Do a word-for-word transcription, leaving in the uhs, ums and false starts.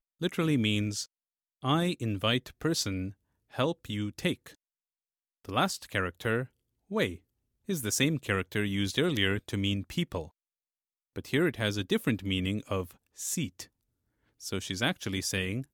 literally means, I invite person, help you take. The last character, wei, is the same character used earlier to mean people, but here it has a different meaning of seat. So she's actually saying,